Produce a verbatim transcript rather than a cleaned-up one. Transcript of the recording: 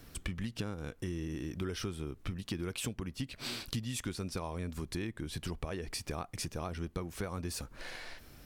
publique hein, et de la chose publique et de l'action politique qui disent que ça ne sert à rien de voter, que c'est toujours pareil, et cetera, et cetera. Je ne vais pas vous faire un dessin.